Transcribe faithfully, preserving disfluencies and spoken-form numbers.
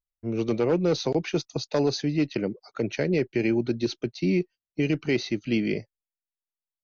Международное сообщество стало свидетелем окончания периода деспотии и репрессий в Ливии.